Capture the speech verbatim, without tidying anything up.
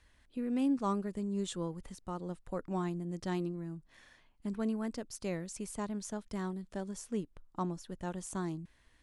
He remained longer than usual with his bottle of port wine in the dining room, and when he went upstairs he sat himself down and fell asleep, almost without a sign.